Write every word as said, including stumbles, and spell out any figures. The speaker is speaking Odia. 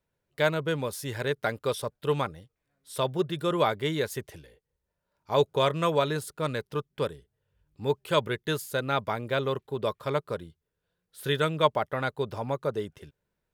ଏକାନବେ ମସିହାରେ ତାଙ୍କ ଶତୃମାନେ ସବୁ ଦିଗରୁ ଆଗେଇ ଆସିଥିଲେ, ଆଉ କର୍ଣ୍ଣୱାଲିସ୍‌ଙ୍କ ନେତୃତ୍ୱରେ ମୁଖ୍ୟ ବ୍ରିଟିଶ୍ ସେନା ବାଙ୍ଗାଲୋର୍‌କୁ ଦଖଲ କରି ଶ୍ରୀରଙ୍ଗପାଟଣାକୁ ଧମକ ଦେଇଥିଲେ ।